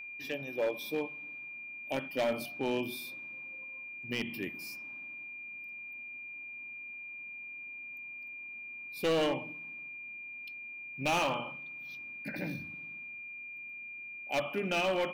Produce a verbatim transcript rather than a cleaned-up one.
is also a transpose matrix. So now up to now what